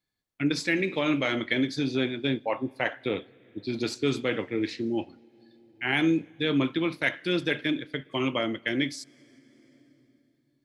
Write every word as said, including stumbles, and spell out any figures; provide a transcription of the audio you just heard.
Understanding coil and biomechanics is another important factor, which is discussed by Doctor Rishi Mohan. And there are multiple factors that can affect coil biomechanics.